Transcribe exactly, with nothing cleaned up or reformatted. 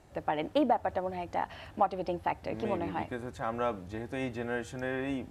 করতে পারেন এই ব্যাপারটা মনে হয় একটা মোটিভেটিং ফ্যাক্টর কি মনে হয় বিকজ হচ্ছে আমরা যেহেতু এই জেনারেশনেরই